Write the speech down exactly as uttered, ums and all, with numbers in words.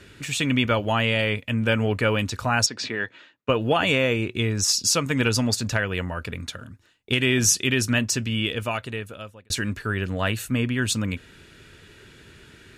interesting to me about Y A, and then we'll go into classics here. But Y A is something that is almost entirely a marketing term. It is it is meant to be evocative of like a certain period in life, maybe, or something.